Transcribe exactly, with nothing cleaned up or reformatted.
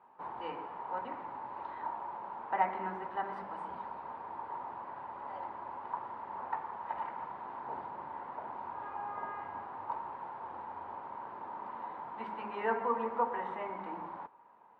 de odio para que nos declame su poesía. Distinguido público presente,